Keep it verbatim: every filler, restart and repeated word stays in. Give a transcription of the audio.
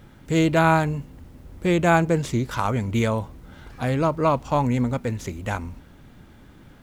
เพดานเพดานเป็นสีขาวอย่างเดียวไอ้รอบๆห้องนี้มันก็เป็นสีดำ